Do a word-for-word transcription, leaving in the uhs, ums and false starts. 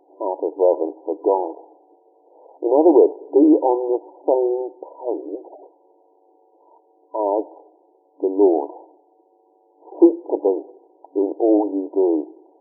out of reverence for God. In other words, be on the same page as the Lord. Seek to be in all you do.